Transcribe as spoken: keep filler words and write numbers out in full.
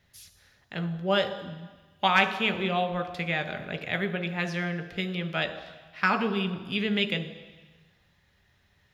And what, why can't we all work together? Like, everybody has their own opinion, but how do we even make a